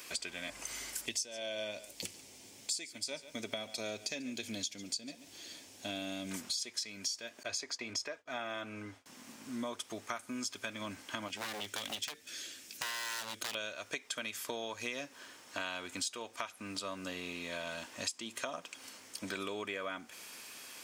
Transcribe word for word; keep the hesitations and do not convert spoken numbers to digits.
interested in it. It's a sequencer with about uh, ten different instruments in it, um, sixteen step, uh, sixteen step, and multiple patterns depending on how much RAM you've got in your chip. Uh, we've got a, a PIC twenty-four here. Uh, we can store patterns on the uh, S D card, a little audio amp